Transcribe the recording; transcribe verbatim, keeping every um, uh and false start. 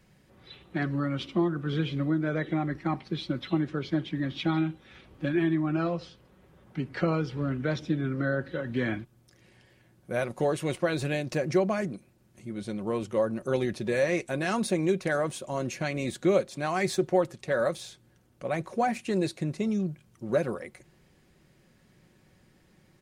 And we're in a stronger position to win that economic competition of the twenty-first century against China than anyone else because we're investing in America again. That, of course, was President Joe Biden. He was in the Rose Garden earlier today announcing new tariffs on Chinese goods. Now, I support the tariffs, but I question this continued rhetoric.